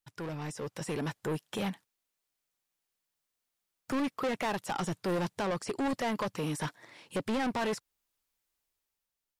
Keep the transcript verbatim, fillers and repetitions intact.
tulevaisuutta silmät tuikkien. Tuikku ja Kärtsä asettuivat taloksi uuteen kotiinsa ja pian paris